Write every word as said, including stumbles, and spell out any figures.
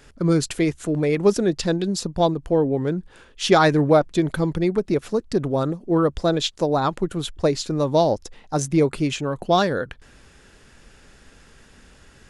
A most faithful maid was in attendance upon the poor woman. She either wept in company with the afflicted one, or replenished the lamp which was placed in the vault, as the occasion required.